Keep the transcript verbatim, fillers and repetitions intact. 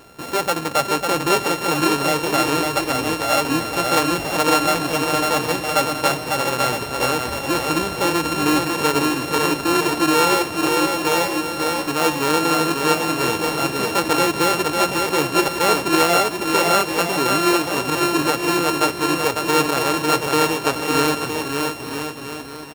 essa alimentação também para comer mais carentes, isso principalmente para a alimentação também faz parte da alimentação. Dia trinta desse mês de fevereiro, fevereiro, criança, final de ano, ano de ano também. Assim também deve fazer entre as as parcerias, a gente já tem uma parceria com a realização das crianças.